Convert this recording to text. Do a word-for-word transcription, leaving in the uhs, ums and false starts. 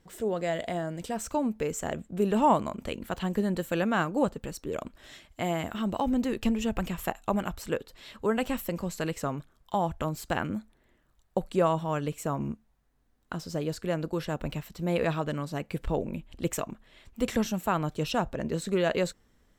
frågar en klasskompis så här, vill du ha någonting? För att han kunde inte följa med och gå till Pressbyrån. Eh, och han bara, ja ah, men du, kan du köpa en kaffe? Ja men absolut. Och den där kaffen kostar liksom arton spänn. Och jag har liksom, alltså så här, jag skulle ändå gå och köpa en kaffe till mig och jag hade någon så här kupong liksom. Det är klart som fan att jag köper den. Jag skulle, jag,